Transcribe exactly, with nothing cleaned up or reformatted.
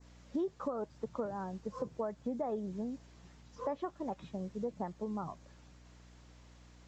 He quotes the Quran to support Judaism's special connection to the Temple Mount.